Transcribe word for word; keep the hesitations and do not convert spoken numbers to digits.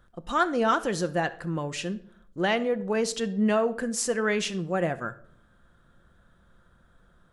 Upon the authors of that commotion, Lanyard wasted no consideration whatever.